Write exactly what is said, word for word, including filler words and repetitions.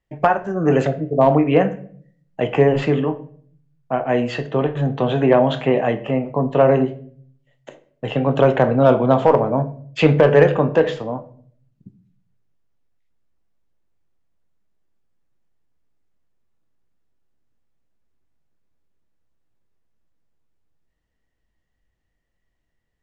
Hay partes donde les ha funcionado muy bien, hay que decirlo. A- Hay sectores, entonces digamos que hay que encontrar el, hay que encontrar el camino de alguna forma, ¿no? Sin perder el contexto, ¿no?